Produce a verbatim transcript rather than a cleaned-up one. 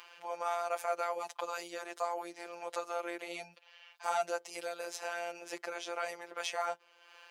وما رفع دعوة قضائية لتعويض المتضررين عادت إلى الأذهان ذكرى الجرائم البشعة